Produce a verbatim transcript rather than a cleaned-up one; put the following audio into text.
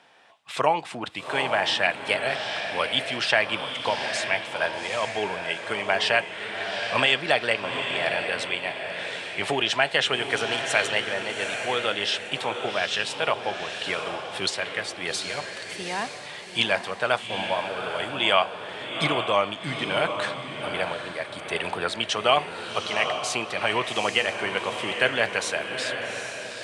frankfurti könyvvásár gyerek, vagy ifjúsági, vagy kamasz megfelelője a Bolognai könyvvásár, amely a világ legnagyobb ilyen rendezvénye. Én Fóris Mátyás vagyok, ez a négyszáznegyvennegyedik oldal, és itt van Kovács Eszter, a Pagony kiadó főszerkesztője. Szia! Szia! Illetve a telefonban Moldova Júlia, irodalmi ügynök, amire majd mindjárt kitérünk, hogy az micsoda, akinek szintén, ha jól tudom, a gyerekkönyvek a fő területe. Szervusz!